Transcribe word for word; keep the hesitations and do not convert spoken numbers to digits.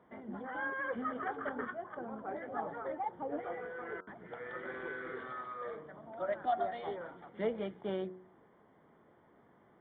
Rồi con đi. Chị chị chị